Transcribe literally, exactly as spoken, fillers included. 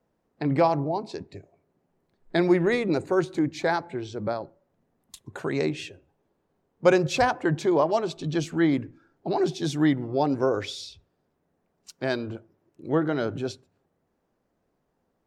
And God wants it to. And we read in the first two chapters about creation. But in chapter two, I want us to just read, I want us to just read one verse. And we're going to just